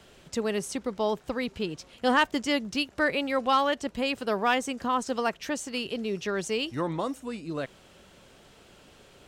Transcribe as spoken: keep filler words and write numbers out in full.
to win a Super Bowl three-peat. You'll have to dig deeper in your wallet to pay for the rising cost of electricity in New Jersey. Your monthly electricity